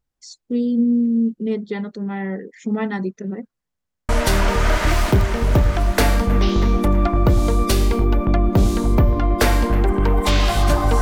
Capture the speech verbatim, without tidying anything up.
স্ক্রিনের যেন তোমার সময় না দিতে হয়।